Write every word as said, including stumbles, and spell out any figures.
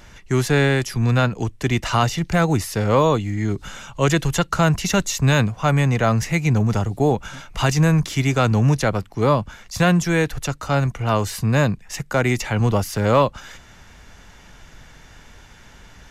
요새 주문한 옷들이 다 실패하고 있어요. 유유. 어제 도착한 티셔츠는 화면이랑 색이 너무 다르고 바지는 길이가 너무 짧았고요. 지난주에 도착한 블라우스는 색깔이 잘못 왔어요.